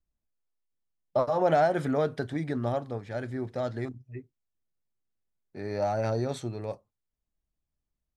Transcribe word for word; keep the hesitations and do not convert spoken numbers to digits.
اه، ما انا عارف اللي هو التتويج النهارده ومش عارف ايه وبتاع، تلاقيهم إيه، هيهيصوا دلوقتي.